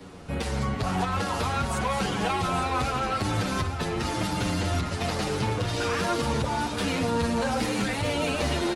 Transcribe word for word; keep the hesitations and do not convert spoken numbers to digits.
I'm walking in the rain.